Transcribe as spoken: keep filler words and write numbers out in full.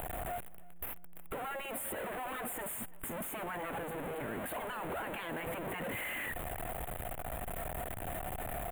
Who needs to, who wants to, to see what happens with the hearings? Although, again, I think that